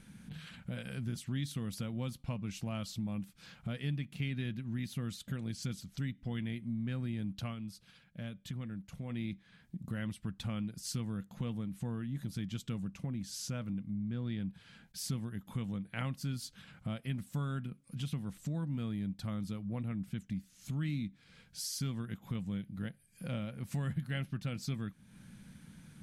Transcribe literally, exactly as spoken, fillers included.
uh, this resource that was published last month. Uh, indicated resource currently sits at three point eight million tons at two hundred twenty grams per ton silver equivalent for, you can say, just over twenty-seven million silver equivalent ounces. Uh, inferred just over four million tons at one hundred fifty-three silver equivalent gra- uh, for grams per ton silver